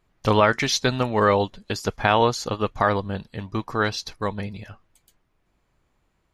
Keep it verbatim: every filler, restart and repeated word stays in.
The largest in the world is the Palace of the Parliament in Bucharest, Romania.